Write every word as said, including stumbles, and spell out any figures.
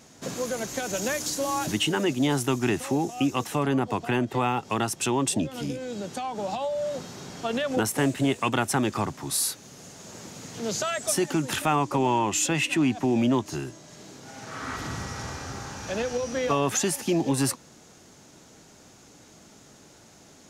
Wycinamy gniazdo gryfu i otwory na pokrętła oraz przełączniki. Następnie obracamy korpus. Cykl trwa około sześć i pół minuty. Po wszystkim uzyskujemy